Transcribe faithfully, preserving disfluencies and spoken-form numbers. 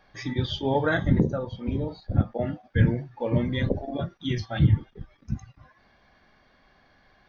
Exhibió su obra en Estados Unidos, Japón, Perú, Colombia, Cuba y España.